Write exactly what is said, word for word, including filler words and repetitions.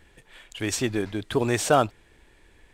Je vais essayer de, de tourner ça.